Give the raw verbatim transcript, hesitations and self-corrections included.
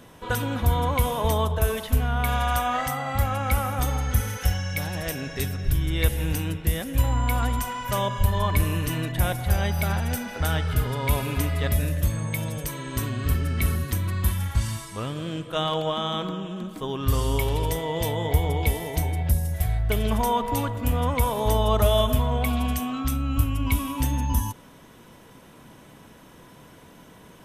Cao an solo từng hồ thuốc ngô rong